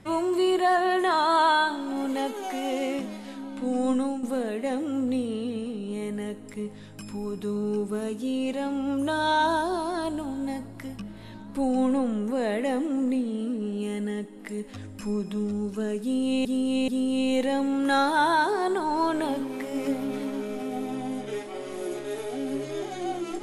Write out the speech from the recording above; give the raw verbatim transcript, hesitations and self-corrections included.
விரல் நான் உனக்கு பூணும் வடம் நீ எனக்கு புது வயிரம் நான் உனக்கு பூணும் வடம் நீ எனக்கு புது வயிரம் நான் உனக்கு